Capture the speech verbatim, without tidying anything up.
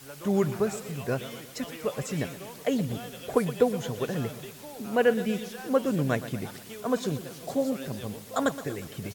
ꯇꯨꯔ ꯕꯁꯇꯨꯗ ꯆꯠꯄ ꯑꯁꯤꯅ ꯑꯩꯕꯨ ꯈꯣꯏꯗꯧ ꯁꯥꯎꯒꯠꯍꯜꯂꯦ ꯃꯔꯝꯗꯤ ꯃꯗꯨ ꯅꯨꯡꯉꯥꯏꯈꯤꯗꯦ ꯑꯃꯁꯨꯡ ꯈꯣꯡ ꯊꯝꯐꯝ ꯑꯃꯠꯇ ꯂꯩꯈꯤꯗꯦ꯫